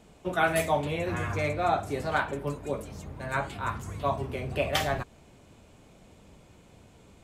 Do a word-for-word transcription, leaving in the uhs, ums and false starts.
ต้องการในกล่องนี้คุณแกงก็เสียสละเป็นคนกดนะครับอ่ะก็คุณแกงแกะแล้วกัน